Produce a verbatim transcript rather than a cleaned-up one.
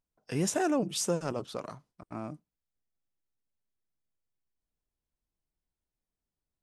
هي سهلة ومش سهلة بصراحة. آه.